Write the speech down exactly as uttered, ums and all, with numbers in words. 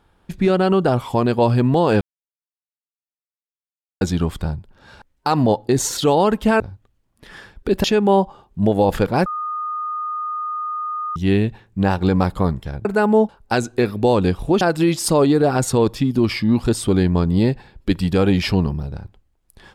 بیارن و در خانقاه ما پذیرفتن، اما اصرار کردن به تشه ما موافقت یه نقل مکان کردم و از اقبال خوش تدریج سایر اساتید و شیوخ سلیمانیه به دیدار ایشون اومدن.